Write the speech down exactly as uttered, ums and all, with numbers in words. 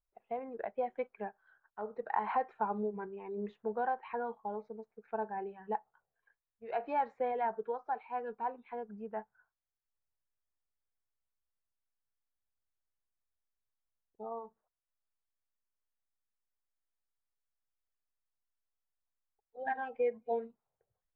الافلام اللي يبقى فيها فكره او تبقى هادفه عموما، يعني مش مجرد حاجه وخلاص الناس تتفرج عليها، لا، بيبقى فيها رساله، بتوصل حاجه، بتعلم حاجه جديده. اه. وانا جدا.